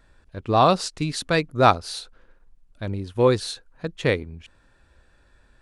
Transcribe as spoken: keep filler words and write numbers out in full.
At last he spake thus, and his voice had changed.